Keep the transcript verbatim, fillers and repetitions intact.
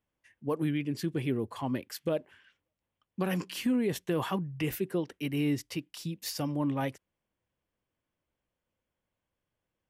what we read in superhero comics. But but I'm curious, though, how difficult it is to keep someone like